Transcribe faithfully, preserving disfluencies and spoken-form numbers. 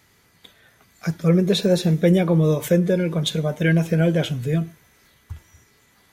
Actualmente se desempeña como docente en el Conservatorio Nacional de Asunción.